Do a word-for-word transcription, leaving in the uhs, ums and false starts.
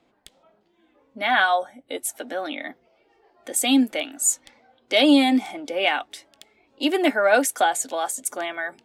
Now it's familiar. The same things, day in and day out. Even the Heroics class had lost its glamour.